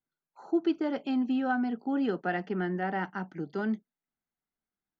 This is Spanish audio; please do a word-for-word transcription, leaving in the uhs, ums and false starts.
Júpiter envió a Mercurio para que mandara a Plutón.